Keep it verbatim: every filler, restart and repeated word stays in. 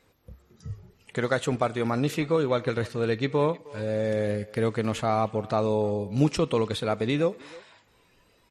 Creo que ha hecho un partido magnífico, igual que el resto del equipo. Eh, creo que nos ha aportado mucho todo lo que se le ha pedido.